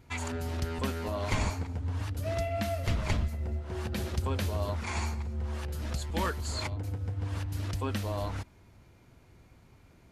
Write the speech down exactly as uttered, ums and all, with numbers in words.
Football. Football. Sports. Football.